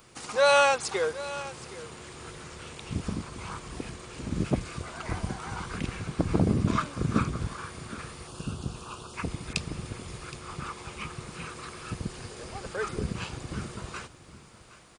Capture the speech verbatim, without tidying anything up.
No, I'm scared. No, I'm scared.